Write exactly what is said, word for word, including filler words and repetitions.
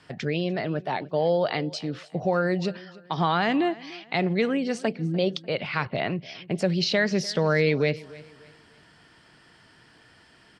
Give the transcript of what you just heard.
dream and with that goal and to forge on and really just like make it happen. And so he shares his story with